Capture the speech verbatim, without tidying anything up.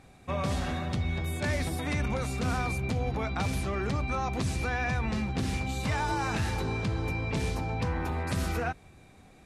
Цей світ без нас був би абсолютно пустим. Я